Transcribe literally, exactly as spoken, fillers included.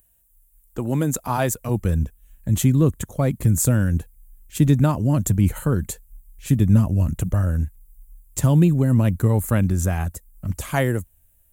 The woman's eyes opened, and she looked quite concerned. She did not want to be hurt. She did not want to burn. "Tell me where my girlfriend is at. I'm tired of